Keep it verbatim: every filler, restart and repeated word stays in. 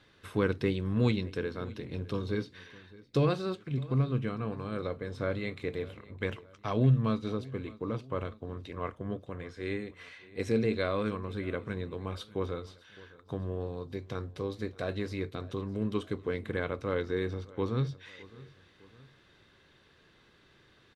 fuerte y muy interesante. Entonces, todas esas películas lo llevan a uno de verdad a pensar y en querer ver aún más de esas películas para continuar como con ese, ese legado de uno seguir aprendiendo más cosas, como de tantos detalles y de tantos mundos que pueden crear a través de esas cosas.